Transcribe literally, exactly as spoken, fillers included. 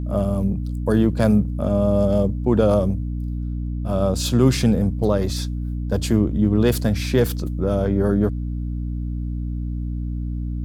um, or you can uh, put a, a solution in place that you, you lift and shift uh, your, your